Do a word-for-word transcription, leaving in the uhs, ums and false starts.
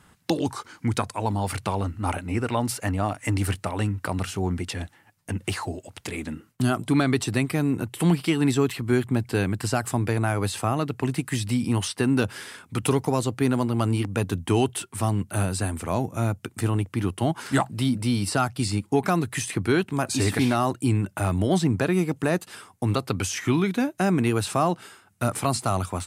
tolk moet dat allemaal vertalen naar het Nederlands. En ja, in die vertaling kan er zo een beetje een echo optreden. Ja, doet mij een beetje denken, het omgekeerde is ooit gebeurd met, uh, met de zaak van Bernard Westphalen, de politicus die in Oostende betrokken was op een of andere manier bij de dood van uh, zijn vrouw, uh, Véronique Piloton. Ja. Die, die zaak is ook aan de kust gebeurd, maar Zeker. is finaal in uh, Mons, in Bergen gepleit, omdat de beschuldigde, uh, meneer Westphal, Uh, Franstalig was.